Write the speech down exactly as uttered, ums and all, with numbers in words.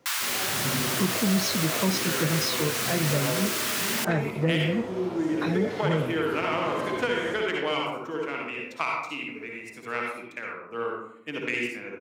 Au cours de France l'opération Al-Bayou, Al-Bayou, Al-Bayou. Top team in the Big East because they're absolute terror. They're in the basement.